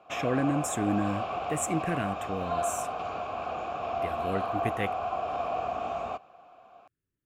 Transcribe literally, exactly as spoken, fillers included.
verschollenen Söhne des Imperators. Der Wolkenbedeckte